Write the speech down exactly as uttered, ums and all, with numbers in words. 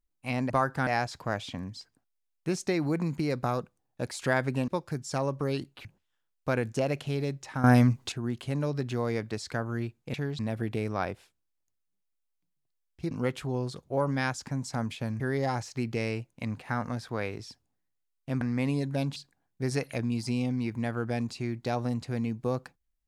and Barkon asked questions. This day wouldn't be about extravagant people could celebrate, but a dedicated time to rekindle the joy of discovery in everyday life. People, rituals, or mass consumption, Curiosity Day in countless ways. And on many adventures, visit a museum you've never been to, delve into a new book,